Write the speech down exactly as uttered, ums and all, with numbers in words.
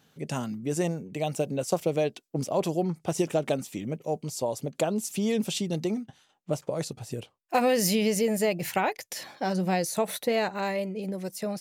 getan. Wir sehen die ganze Zeit in der Softwarewelt ums Auto rum, passiert gerade ganz viel mit Open Source, mit ganz vielen verschiedenen Dingen. Was bei euch so passiert? Aber Sie sind sehr gefragt, also weil Software ein Innovations